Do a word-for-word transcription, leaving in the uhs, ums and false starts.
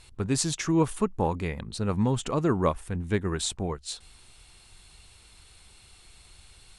But this is true of football games and of most other rough and vigorous sports.